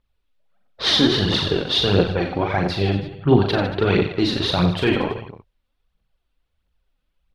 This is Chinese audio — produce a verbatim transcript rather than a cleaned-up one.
四十尺是美国海军陆战队历史上最有